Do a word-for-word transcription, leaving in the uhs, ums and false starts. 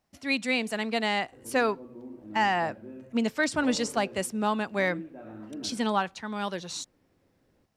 Three dreams, and I'm gonna, so, uh, I mean, the first one was just like this moment where she's in a lot of turmoil. There's a